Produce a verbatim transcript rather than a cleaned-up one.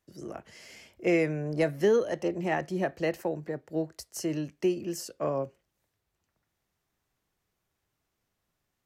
videre. Øhm, jeg ved, at den her, de her platforme bliver brugt til dels at